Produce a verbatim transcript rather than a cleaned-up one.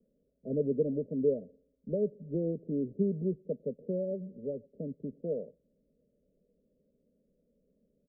I know we're going to move from there. Let's go to Hebrews chapter twelve, verse twenty-four.